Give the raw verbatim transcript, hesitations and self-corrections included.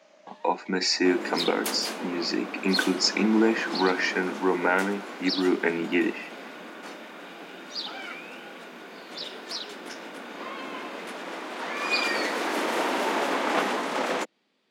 of Monsieur Cambert's music includes English, Russian, Romani, Hebrew, and Yiddish.